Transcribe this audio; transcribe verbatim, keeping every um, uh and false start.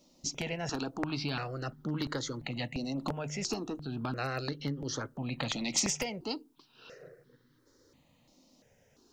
quieren hacerle publicidad a una publicación que ya tienen como existente, entonces van a darle en usar publicación existente.